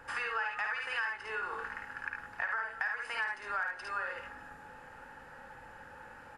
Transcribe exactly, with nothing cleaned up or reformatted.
feel like everything I do, every, everything I do, I do it